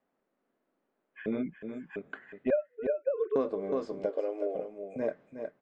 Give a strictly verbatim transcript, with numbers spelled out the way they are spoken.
うん、うん。いや、そうだと思います。だからもう、ね、ね。